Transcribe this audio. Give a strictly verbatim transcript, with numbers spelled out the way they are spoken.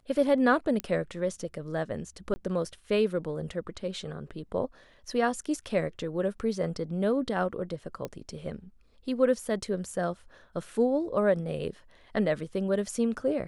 If it had not been a characteristic of Levin's to put the most favorable interpretation on people, Swiaski's character would have presented no doubt or difficulty to him. He would have said to himself, a fool or a knave, and everything would have seemed clear.